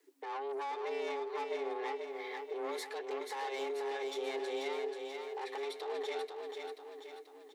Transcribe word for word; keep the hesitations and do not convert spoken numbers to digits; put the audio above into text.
Dá um rolê, rolê, né? Música tem talento, dia a dia, praticamente todo dia, todo dia, todo dia.